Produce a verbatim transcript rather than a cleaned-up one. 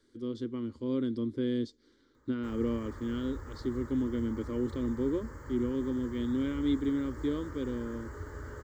que todo sepa mejor, entonces nada, bro, al final así fue como que me empezó a gustar un poco y luego como que no era mi primera opción, pero